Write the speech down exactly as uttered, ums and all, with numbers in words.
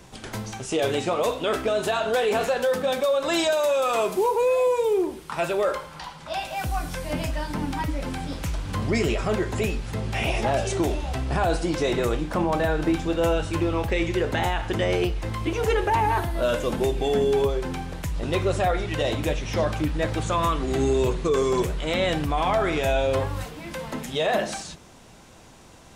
Let's see how everything's going. Oh, Nerf gun's out and ready. How's that Nerf gun going, Liam? Woohoo! How's it work? It, it works good. It goes one hundred feet. Really, one hundred feet? Man, that is cool. How's D J doing? You come on down to the beach with us? You doing okay? Did you get a bath today? Did you get a bath? That's a good boy. And Nicholas, how are you today? You got your shark tooth necklace on? Whoa. And Mario. Yes.